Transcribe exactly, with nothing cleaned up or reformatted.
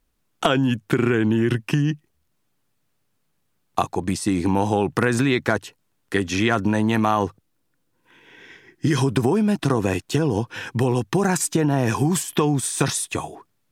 Ani trenírky? Ako by si ich mohol prezliekať, keď žiadne nemal? Jeho dvojmetrové telo bolo porastené hustou srsťou.